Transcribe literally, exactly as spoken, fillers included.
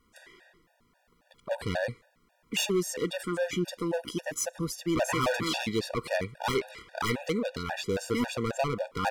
Okay. She was a different version to the Loki that's supposed to be the same. She just, okay. I, I didn't think about that, actually. That's the first time I thought about that.